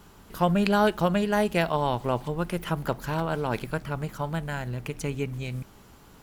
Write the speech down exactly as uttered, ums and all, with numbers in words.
เขาไม่เล่าเขาไม่ไล่แกออกหรอกเพราะว่าแกทำกับข้าวอร่อยแกก็ทำให้เขามานานแล้วแกใจเย็น